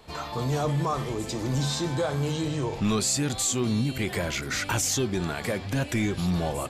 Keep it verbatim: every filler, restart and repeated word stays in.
Ну не обманывайте вы ни себя, ни ее. Но сердцу не прикажешь, особенно когда ты молод.